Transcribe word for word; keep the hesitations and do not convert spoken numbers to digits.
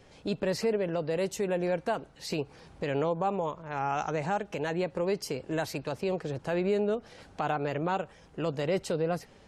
y preserven los derechos y la libertad, sí, pero no vamos a, a dejar que nadie aproveche la situación que se está viviendo para mermar los derechos de las